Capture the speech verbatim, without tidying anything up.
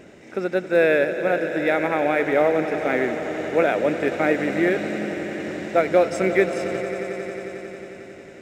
Because I did the, when I did the Yamaha Y B R one twenty-five, what, one twenty-five review, that got some good